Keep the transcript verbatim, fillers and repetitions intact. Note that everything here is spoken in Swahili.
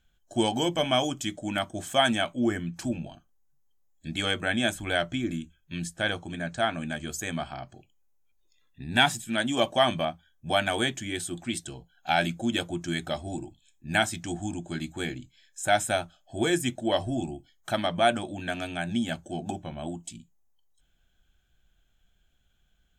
Kuogopa mauti kuna kufanya uwe mtumwa. Ndio Waebrania sura ya pili mstari wa kumi na tano inavyosema hapo. Nasi tunajua kwamba Bwana wetu Yesu Kristo alikuja kutuweka huru, nasi tu huru kweli kweli. Sasa huwezi kuwa huru kama bado unang'ang'ania kuogopa mauti.